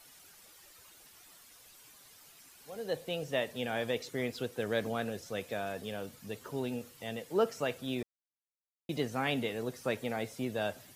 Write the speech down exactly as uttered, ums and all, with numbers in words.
One of the things that, you know, I've experienced with the red one was like, uh, you know, the cooling, and it looks like you, you designed it. It looks like, you know, I see the